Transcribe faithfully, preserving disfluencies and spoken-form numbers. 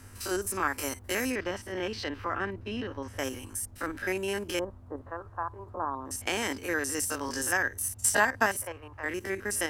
Foods Market. They're your destination for unbeatable savings, from premium gifts to toe-topping flowers and irresistible desserts. Start by saving thirty-three percent